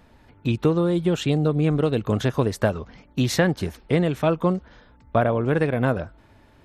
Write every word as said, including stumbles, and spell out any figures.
Y todo ello siendo miembro del Consejo de Estado. Y Sánchez en el Falcon para volver de Granada.